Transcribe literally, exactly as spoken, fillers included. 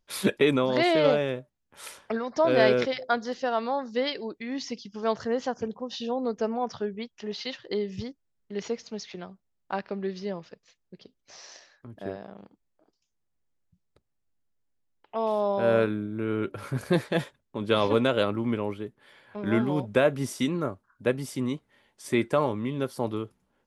Et non, c'est Vrai! vrai. Longtemps, on a Heu, écrit indifféremment V ou U, ce qui pouvait entraîner certaines confusions, notamment entre huit, le chiffre, et vie, le sexe masculin. Ah, comme le vie, en fait. Ok. OK. Euh, Heu, Oh, le on dirait un renard et un loup mélangés. Le loup vraiment. d'Abyssine d'Abyssinie s'est éteint en mille neuf cent deux.